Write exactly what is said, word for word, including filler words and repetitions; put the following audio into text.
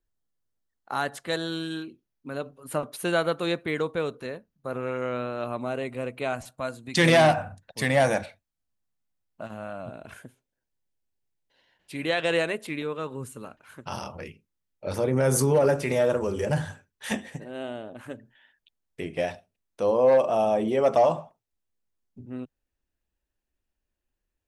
आजकल मतलब सबसे ज्यादा तो ये पेड़ों पे होते हैं, पर हमारे घर के आसपास भी चिड़िया, कई होते हैं। चिड़ियाघर। आ, चिड़ियाघर यानी चिड़ियों का घोंसला। हाँ भाई, सॉरी मैं जू वाला चिड़ियाघर बोल दिया ना। हाँ। ठीक है। तो आ, ये बताओ, हम्म,